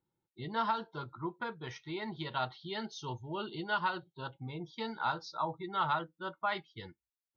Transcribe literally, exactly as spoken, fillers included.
Innerhalb der Gruppe bestehen Hierarchien sowohl innerhalb der Männchen als auch innerhalb der Weibchen.